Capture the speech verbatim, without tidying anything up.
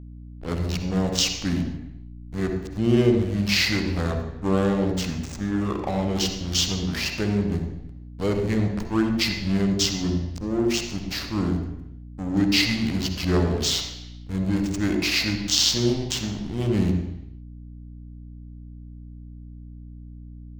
and his mouth speak. If then he should have ground to fear honest misunderstanding, let him preach again to enforce the truth for which he is jealous. And if it should seem to any